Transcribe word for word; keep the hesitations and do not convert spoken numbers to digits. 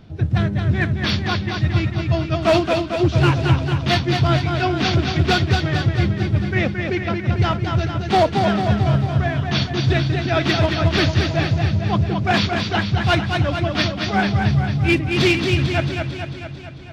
The time to live, watching the need on the road, no shots. Everybody knows the underground, keep the fear, pick up the job, the four, four, presenting y'all, you're on my mission. Fuck the rest, sacrifice, I know what it's worth. Eat, eat, eat, eat.